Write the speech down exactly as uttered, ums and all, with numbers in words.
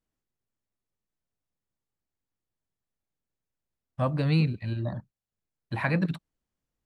طب جميل ال- الحاجات دي